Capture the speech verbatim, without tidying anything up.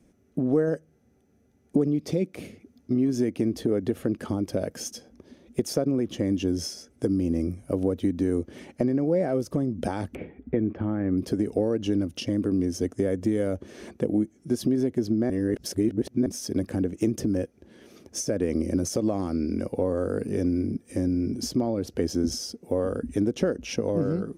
where when you take music into a different context, it suddenly changes the meaning of what you do. And in a way, I was going back in time to the origin of chamber music, the idea that we, this music is meant in a kind of intimate setting, in a salon or in in smaller spaces or in the church or mm-hmm.